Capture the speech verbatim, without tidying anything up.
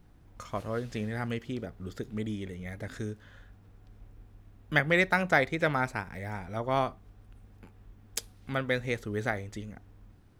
ขอโทษจริงๆที่ทำให้พี่แบบรู้สึกไม่ดีอะไรเงี้ยแต่คือแม็กไม่ได้ตั้งใจที่จะมาสายอะแล้วก็มันเป็นเหตุสุดวิสัยจริงๆอะ